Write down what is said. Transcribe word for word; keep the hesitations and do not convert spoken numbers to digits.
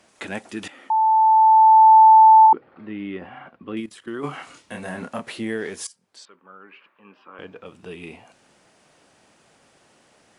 connected the bleed screw, and then up here it's submerged inside of the